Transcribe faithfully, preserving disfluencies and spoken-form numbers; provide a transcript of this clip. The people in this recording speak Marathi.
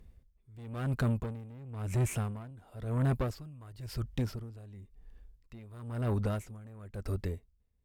विमान कंपनीने माझे सामान हरवण्यापासून माझी सुट्टी सुरू झाली तेव्हा मला उदासवाणे वाटत होते.